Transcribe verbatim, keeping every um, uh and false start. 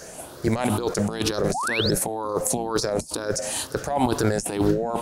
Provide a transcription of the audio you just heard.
You might have built a bridge out of a stud before, or floors out of studs. The problem with them is they warp